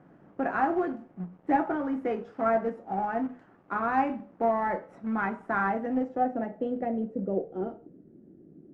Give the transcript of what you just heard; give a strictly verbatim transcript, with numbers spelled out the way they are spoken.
But I would definitely say try this on. I bought my size in this dress, and I think I need to go up